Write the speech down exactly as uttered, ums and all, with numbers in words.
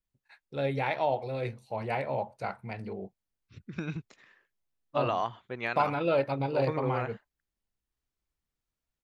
เลยย้ายออกเลยขอย้ายออกจากแมนยู เอออ๋อเหรอเป็นงั้นเหรอตอนนั้นเลยตอนนั้นผมเลยเพิ่งรู้นะประมาณแบบ